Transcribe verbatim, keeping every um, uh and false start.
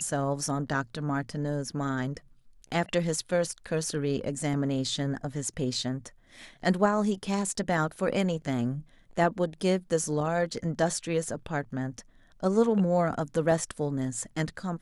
themselves on Doctor Martineau's mind after his first cursory examination of his patient, and while he cast about for anything that would give this large, industrious apartment a little more of the restfulness and comfort